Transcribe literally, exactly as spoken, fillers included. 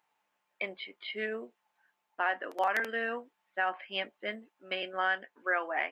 into two by the Waterloo-Southampton Main Line railway.